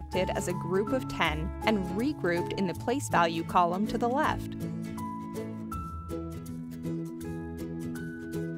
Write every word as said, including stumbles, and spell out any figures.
as a group of ten and regrouped in the place value column to the left.